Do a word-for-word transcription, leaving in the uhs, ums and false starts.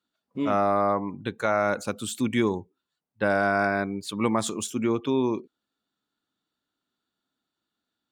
hmm. um, dekat satu studio. Dan sebelum masuk studio tu